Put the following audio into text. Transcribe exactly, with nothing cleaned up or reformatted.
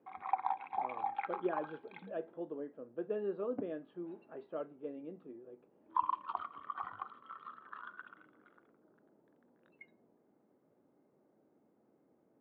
Um, but yeah, I just I pulled away from them. But then there's other bands who I started getting into, like